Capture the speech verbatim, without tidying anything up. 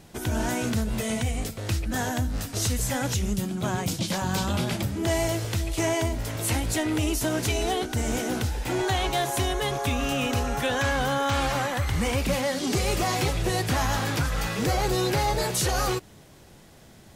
Fly 넌 내 맘 씻어주는 와인다. 내게 살짝 미소 지을 때 내 가슴은 뛰는 걸. 내겐 네가 예쁘다. 내 눈에는 좀